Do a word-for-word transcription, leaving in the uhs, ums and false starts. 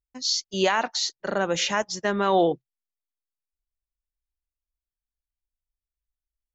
i arcs rebaixats de maó.